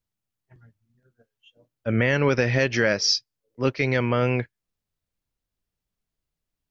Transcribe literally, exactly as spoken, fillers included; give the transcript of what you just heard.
A man with a headdress looking among